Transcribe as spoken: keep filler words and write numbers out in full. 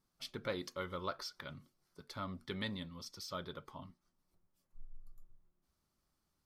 much debate over lexicon, the term dominion was decided upon.